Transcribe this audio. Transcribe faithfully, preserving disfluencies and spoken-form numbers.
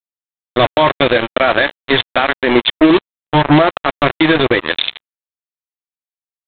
La porta d'entrada és d'arc de mig punt format a partir de dovelles.